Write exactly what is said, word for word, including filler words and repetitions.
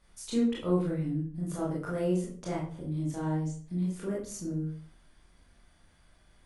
stooped over him and saw the glaze of death in his eyes and his lips move.